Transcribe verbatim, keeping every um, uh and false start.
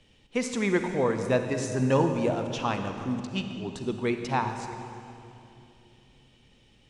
History records that this Zenobia of China proved equal to the great task.